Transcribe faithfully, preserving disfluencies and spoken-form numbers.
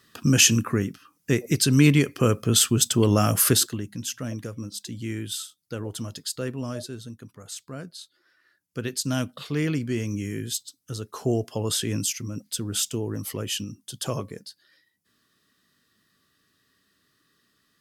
permission creep. It, its immediate purpose was to allow fiscally constrained governments to use their automatic stabilizers and compress spreads. But it's now clearly being used as a core policy instrument to restore inflation to target.